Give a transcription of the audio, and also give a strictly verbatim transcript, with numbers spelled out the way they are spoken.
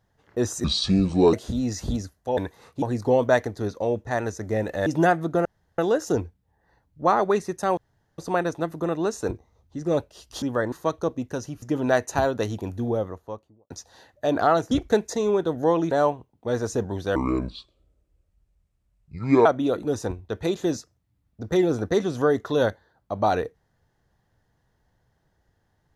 It's, it seems like he's he's falling. He, he's going back into his own patterns again, and he's never gonna listen. Why waste your time with somebody that's never gonna listen? He's gonna keep right fuck up because he's given that title that he can do whatever the fuck he wants. And honestly, keep continuing the royally now. As I said, Bruce Arians, you gotta be listen. The Patriots, the Patriots, the Patriots, very clear about it.